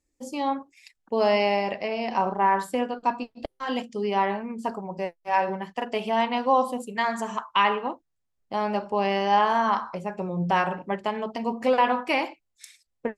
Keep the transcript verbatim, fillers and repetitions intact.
poder eh, ahorrar cierto capital, estudiar, o sea, como que alguna estrategia de negocio, finanzas, algo donde pueda, exacto, montar, ahorita no tengo claro qué,